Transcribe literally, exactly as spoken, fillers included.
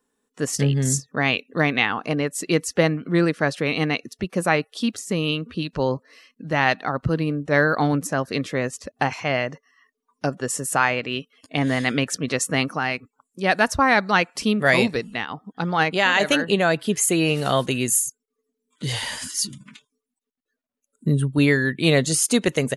the stakes mm-hmm. right right now. And it's it's been really frustrating. And it's because I keep seeing people that are putting their own self-interest ahead of the society. And then it makes me just think like, yeah, that's why I'm like team right. COVID now. I'm like, yeah, whatever. I think, you know, I keep seeing all these, these weird, you know, just stupid things.